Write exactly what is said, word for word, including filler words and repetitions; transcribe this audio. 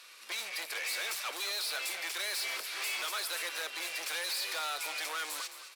vint-i-tres, eh? Avui és vint-i-tres de maig d'aquest vint-i-tres que continuem